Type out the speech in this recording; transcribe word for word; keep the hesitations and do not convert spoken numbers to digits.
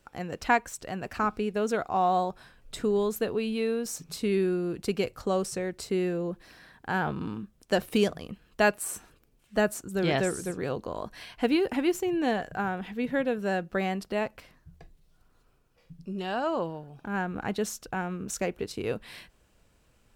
and the text and the copy, those are all tools that we use to to get closer to um, the feeling. That's that's the, yes. the the real goal. Have you have you seen the um, have you heard of the brand deck? No. Um, I just um, Skyped it to you.